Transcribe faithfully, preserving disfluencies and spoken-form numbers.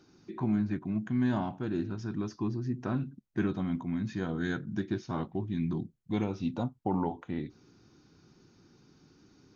Comencé como que me daba pereza hacer las cosas y tal, pero también comencé a ver de que estaba cogiendo grasita, por lo que